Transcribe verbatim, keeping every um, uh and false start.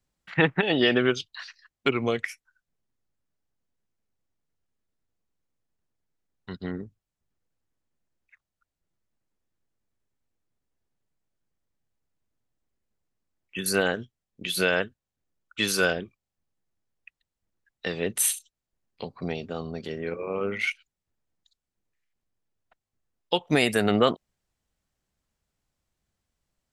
Yeni bir ırmak. Hı hı. Güzel, güzel, güzel. Evet, ok meydanına geliyor. Ok meydanından